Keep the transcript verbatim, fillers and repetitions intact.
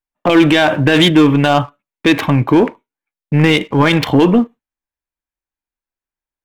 Olga Davidovna Petrenko, née Weintraub,